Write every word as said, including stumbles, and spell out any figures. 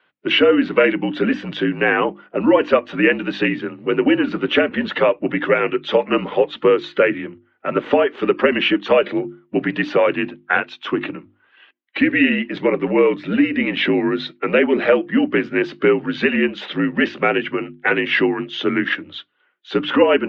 The show is available to listen to now and right up to the end of the season, when the winners of the Champions Cup will be crowned at Tottenham Hotspur Stadium, and the fight for the Premiership title will be decided at Twickenham. Q B E is one of the world's leading insurers, and they will help your business build resilience through risk management and insurance solutions. Subscribe and